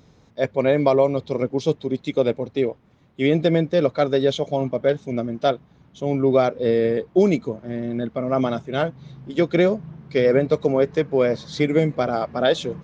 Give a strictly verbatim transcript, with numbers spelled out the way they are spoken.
es poner en valor nuestros recursos turísticos deportivos. Y evidentemente los Cars de Yeso juegan un papel fundamental. Son un lugar eh, único en el panorama nacional y yo creo que eventos como este pues sirven para, para eso.